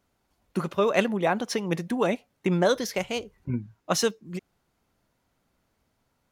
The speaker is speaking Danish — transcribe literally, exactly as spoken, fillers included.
Du kan prøve alle mulige andre ting, men det duer ikke. Det er mad, det skal have. Mm. Og så